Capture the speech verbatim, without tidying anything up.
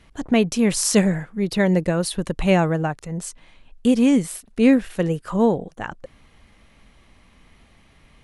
"But my dear sir," returned the ghost with a pale reluctance, "it is fearfully cold out there."